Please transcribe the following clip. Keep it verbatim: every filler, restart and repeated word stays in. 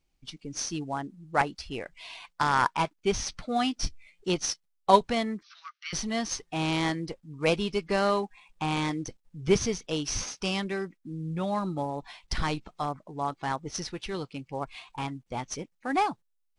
You can see one right here. Uh, at this point, it's open for business and ready to go, and this is a standard, normal type of log file. This is what you're looking for, and that's it for now.